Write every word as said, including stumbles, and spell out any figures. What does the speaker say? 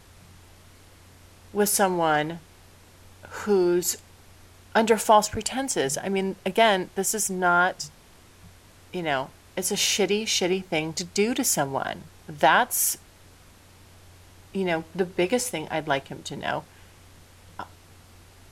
with someone who's under false pretenses. I mean, again, this is not, you know, it's a shitty, shitty thing to do to someone. That's, you know, the biggest thing I'd like him to know.